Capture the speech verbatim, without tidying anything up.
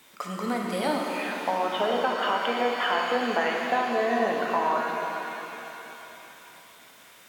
궁금한데요. 어, 저희가 가기를 잡은 날짜는 어,